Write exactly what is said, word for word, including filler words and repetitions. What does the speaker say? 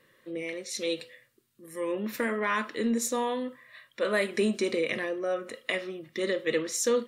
managed to make room for rap in the song, but like they did it and I loved every bit of it. It was so